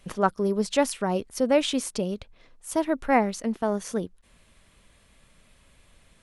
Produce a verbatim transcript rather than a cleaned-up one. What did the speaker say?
Luckily was just right, so there she stayed, said her prayers, and fell asleep.